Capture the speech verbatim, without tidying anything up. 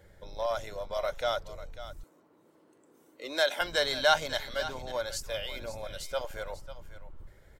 الله وبركاته. إن الحمد لله نحمده ونستعينه ونستغفره